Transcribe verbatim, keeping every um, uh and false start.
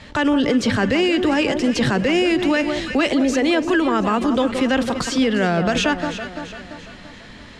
قانون الانتخابات وهيئة الانتخابات والميزانية كله مع بعضه، دونك في ظرف قصير برشا